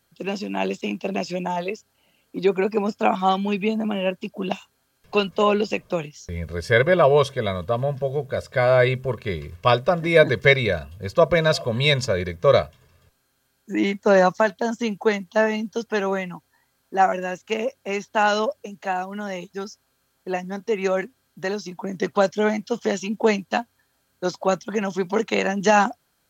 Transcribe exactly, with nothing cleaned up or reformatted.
nacionales e internacionales, y yo creo que hemos trabajado muy bien de manera articulada con todos los sectores. Sí, reserve la voz, que la notamos un poco cascada ahí porque faltan días de feria. Esto apenas comienza, directora. Sí, todavía faltan cincuenta eventos, pero bueno, la verdad es que he estado en cada uno de ellos. El año anterior, de los cincuenta y cuatro eventos, fui a cincuenta. Los cuatro que no fui porque eran ya